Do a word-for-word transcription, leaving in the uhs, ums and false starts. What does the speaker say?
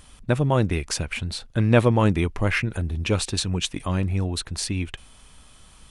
Never mind the exceptions, and never mind the oppression and injustice in which the Iron Heel was conceived.